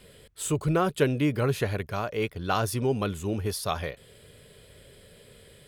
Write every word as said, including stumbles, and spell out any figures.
سُکھنا چندی گڑھ شہر کا ایک لازم و ملزوم حصہ ہے۔